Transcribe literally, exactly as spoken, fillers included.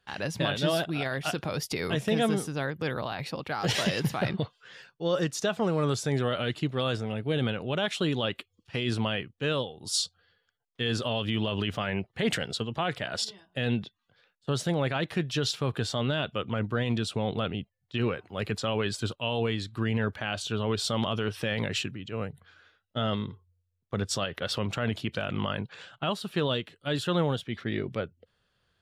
as yeah, much no, as I, we are I, supposed to. I think I'm, this is our literal actual job, but it's fine. Well, it's definitely one of those things where I keep realizing, like, wait a minute, what actually like pays my bills is all of you lovely, fine patrons of the podcast. Yeah. And so I was thinking, like, I could just focus on that, but my brain just won't let me do it. Like, it's always, there's always greener pastures, always some other thing I should be doing. Um, but it's like, so I'm trying to keep that in mind. I also feel like, I certainly want to speak for you, but